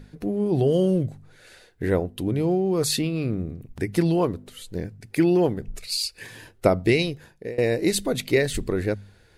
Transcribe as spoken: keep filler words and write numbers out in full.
longo, já é um túnel assim de quilômetros, né? De quilômetros. Tá bem? É, esse podcast, o projeto